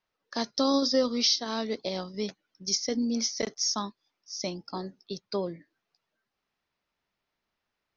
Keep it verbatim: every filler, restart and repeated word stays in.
quatorze rue Charles Hervé, dix-sept mille sept cent cinquante Étaules